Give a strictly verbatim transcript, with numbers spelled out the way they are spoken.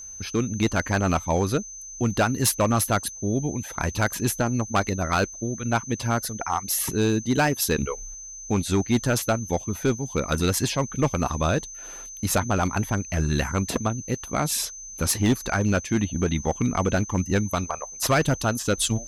Stunden geht da keiner nach Hause. Und dann ist donnerstags Probe und freitags ist dann nochmal Generalprobe nachmittags und abends äh, die Live-Sendung. Und so geht das dann Woche für Woche. Also das ist schon Knochenarbeit. Ich sag mal, am Anfang erlernt man etwas. Das hilft einem natürlich über die Wochen, aber dann kommt irgendwann mal noch ein zweiter Tanz dazu.